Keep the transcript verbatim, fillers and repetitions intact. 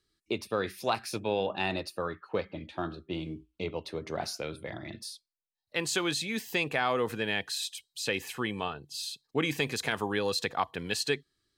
it's very flexible and it's very quick in terms of being able to address those variants. And so as you think out over the next, say, three months, what do you think is kind of a realistic, optimistic